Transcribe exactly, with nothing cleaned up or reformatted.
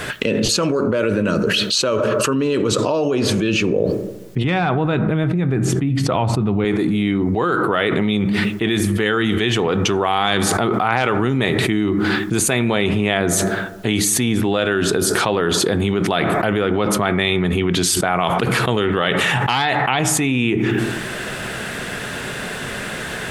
And some work better than others. So for me, it was always visual. Yeah, well, that I mean, I think that speaks to also the way that you work, right? I mean, it is very visual. It derives. I, I had a roommate who is the same way. He has, he sees letters as colors, and he would like, I'd be like, "What's my name?" And he would just spat off the colors, right? I I see.